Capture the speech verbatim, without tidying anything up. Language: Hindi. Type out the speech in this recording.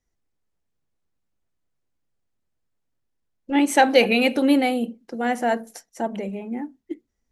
नहीं, सब देखेंगे, तुम ही नहीं, तुम्हारे साथ सब देखेंगे।